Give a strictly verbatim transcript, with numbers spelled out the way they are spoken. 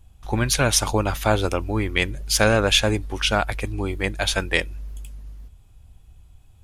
Comença la segona fase del moviment, s'ha de deixar d'impulsar aquest moviment ascendent.